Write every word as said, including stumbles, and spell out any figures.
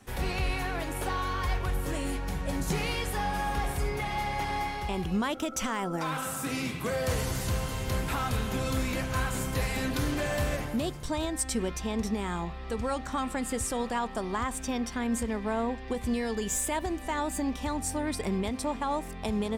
And Micah Tyler. I see grace. Hallelujah, I stand amazed. Make plans to attend now. The World Conference has sold out the last ten times in a row with nearly seven thousand counselors in mental health and ministry.